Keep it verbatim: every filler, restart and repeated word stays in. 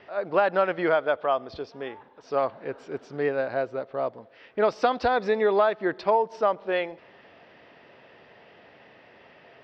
I'm glad none of you have that problem. It's just me. So it's, it's me that has that problem. You know, sometimes in your life you're told something